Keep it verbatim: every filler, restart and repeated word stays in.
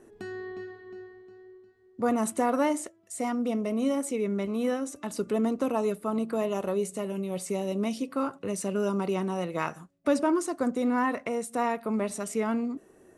Buenas tardes, sean bienvenidas y bienvenidos al suplemento radiofónico de la revista de la Universidad de México. Les saluda Mariana Delgado. Pues vamos a continuar esta conversación